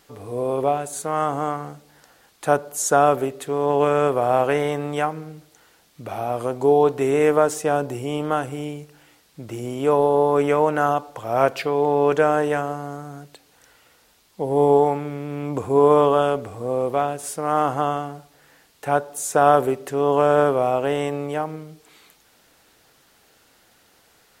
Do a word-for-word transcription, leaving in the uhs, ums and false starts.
Bhuva Swaha Tatsaviturvarenyam Bhargo Devasya Dhimahi Dhiyo Yona Prachodayat. Om Bhurabhuva Swaha Tatsaviturvarenyam